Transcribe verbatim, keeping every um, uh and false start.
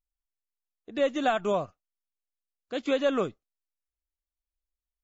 ide jila dor ka chweje loj